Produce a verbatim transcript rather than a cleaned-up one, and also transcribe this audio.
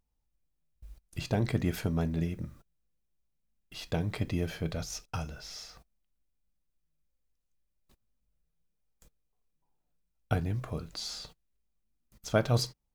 Ich danke dir für mein Leben. Ich danke dir für das alles. Ein Impuls. zweitausend